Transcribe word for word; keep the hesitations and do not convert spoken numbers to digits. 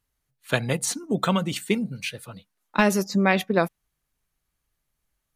Vernetzen? Wo kann man dich finden, Stefanie? Also zum Beispiel auf